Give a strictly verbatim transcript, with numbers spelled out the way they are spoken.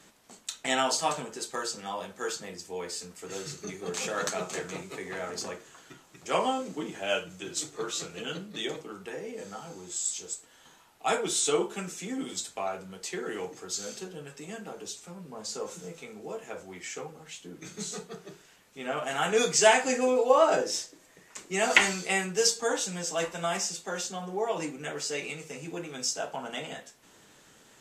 And I was talking with this person, and I'll impersonate his voice, and for those of you who are sharp out there, maybe figure out, he's like, John, we had this person in the other day, and I was just, I was so confused by the material presented, and at the end I just found myself thinking, what have we shown our students? You know, and I knew exactly who it was. You know, and, and this person is like the nicest person on the world. He would never say anything. He wouldn't even step on an ant.